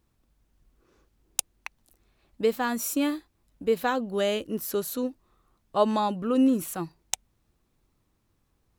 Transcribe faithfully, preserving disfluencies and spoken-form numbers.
Befansien befa gouin nsoso omo blue nisan.